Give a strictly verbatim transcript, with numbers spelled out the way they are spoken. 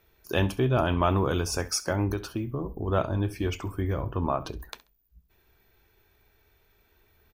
ist entweder ein manuelles Sechsganggetriebe oder eine vierstufige Automatik.